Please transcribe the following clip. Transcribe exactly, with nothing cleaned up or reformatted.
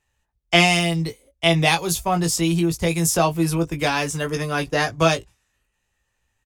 And and that was fun to see. He was taking selfies with the guys and everything like that. But